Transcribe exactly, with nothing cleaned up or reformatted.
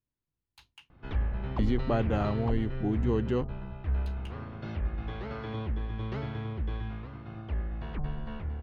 Ìyípadà àwọn ipò ojú ọjọ́.